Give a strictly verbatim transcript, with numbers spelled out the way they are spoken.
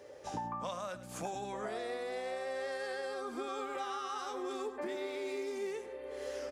but forever I will be